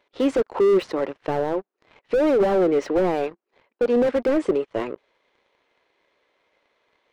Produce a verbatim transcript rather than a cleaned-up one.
He's a queer sort of fellow, very well in his way, but he never does anything.